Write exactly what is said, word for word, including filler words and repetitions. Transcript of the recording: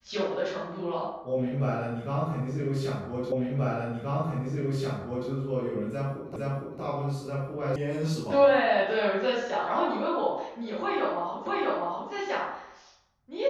久的程度了。我明白了，你刚刚肯定是有想过，我明白了，你刚刚肯定是有想过，就是说有人在户在户，大部分是在户外边，是吧？对对，我在想，然后你问我你会有吗？会有吗？我在想，你